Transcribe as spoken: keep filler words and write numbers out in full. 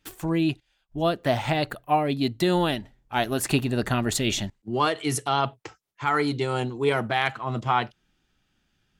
free. What the heck are you doing? All right, let's kick into the conversation. What is up? How are you doing? We are back on the podcast.